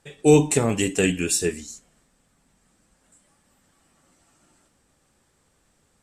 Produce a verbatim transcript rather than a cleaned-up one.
Aucun détail de sa vie.